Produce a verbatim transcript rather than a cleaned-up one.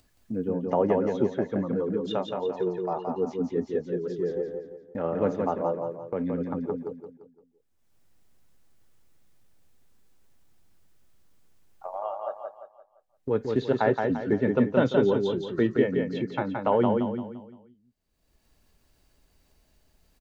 那种导演的素材根本没有用上，然后就把很多情节剪得有些呃乱七八糟的，不知道你有没有看过？我其实还挺推荐，但但是我只推荐你去看导演。